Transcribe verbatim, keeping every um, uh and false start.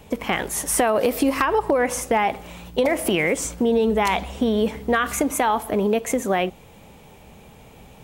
Depends. So if you have a horse that interferes, meaning that he knocks himself and he nicks his leg,